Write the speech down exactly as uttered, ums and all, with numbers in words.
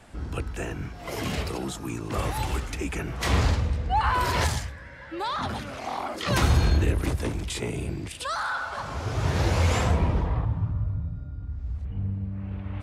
But then, those we loved were taken. Mom! And everything changed. Mom!